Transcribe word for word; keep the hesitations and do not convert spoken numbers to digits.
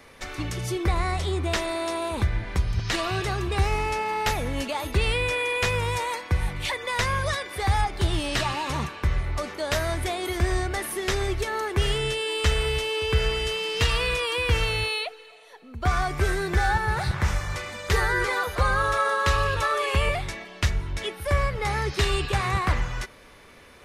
気にしないで今日の願い叶う時が訪れますように僕のこの想いいつの日か